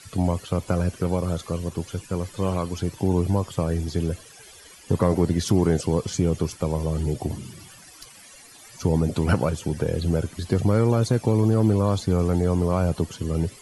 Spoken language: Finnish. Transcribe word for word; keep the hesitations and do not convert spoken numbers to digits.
maksaa tällä hetkellä varhaiskasvatuksesta sellaista rahaa, kun siitä kuuluisi maksaa ihmisille, joka on kuitenkin suurin su- sijoitus tavallaan niin kuin Suomen tulevaisuuteen esimerkiksi. Jos mä oon jollain sekoillut niin omilla asioilla, niin omilla ajatuksilla, niin